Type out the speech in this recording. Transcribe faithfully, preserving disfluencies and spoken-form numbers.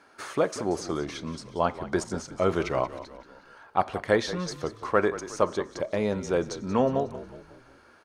Flexible solutions like a business overdraft. Applications for credit subject to A N Z's normal